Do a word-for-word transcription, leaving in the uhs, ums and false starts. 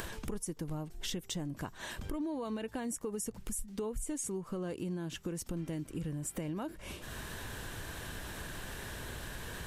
процитував Шевченка. Промову американського високопосадовця слухала і наш кореспондент Ірина Стельмах.